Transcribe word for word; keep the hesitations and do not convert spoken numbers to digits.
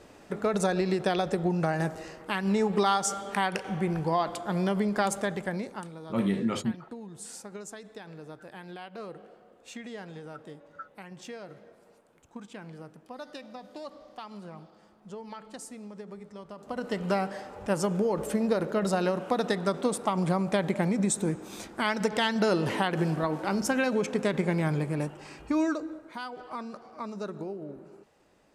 Cut झालेली त्याला ते गुंडाळण्यात. And new glass had been got, आणि नवीन काच त्या ठिकाणी आणलं जातं. अँड टूल्स, सगळं साहित्य आणलं जातं. अँड लॅडर, शिडी आणली जाते. अँड चेअर, खुर्ची आणली जाते. परत एकदा तो तामझाम जो मागच्या सीनमध्ये बघितला होता, परत एकदा त्याचं बोट फिंगर कट झाल्यावर परत एकदा तोच तामझाम त्या ठिकाणी दिसतोय. And the candle had been brought, आणि सगळ्या गोष्टी त्या ठिकाणी आणल्या गेल्या आहेत. He would have an another go.